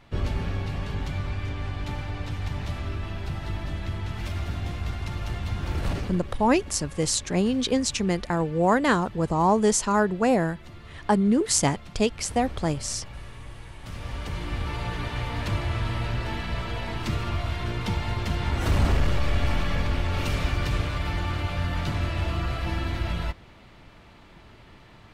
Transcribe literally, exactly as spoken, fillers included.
When the points of this strange instrument are worn out with all this hard wear, a new set takes their place.